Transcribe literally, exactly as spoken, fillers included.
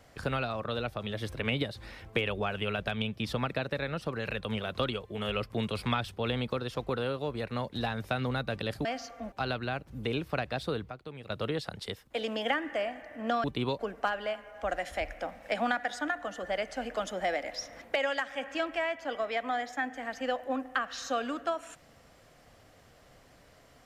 al ahorro de las familias extremeñas, pero Guardiola también quiso marcar terreno sobre el reto migratorio, uno de los puntos más polémicos de su acuerdo de gobierno, lanzando un ataque ejecutivo al hablar del fracaso del pacto migratorio de Sánchez. El inmigrante no es culpable por defecto, es una persona con sus derechos y con sus deberes, pero la gestión que ha hecho el gobierno de Sánchez ha sido un absoluto